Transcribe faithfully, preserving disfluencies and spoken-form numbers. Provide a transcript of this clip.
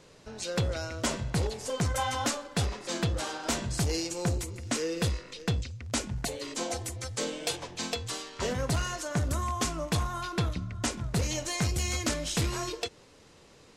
Comes around, goes around, comes around. Same old day, same old day. There was an old woman living in a shoe.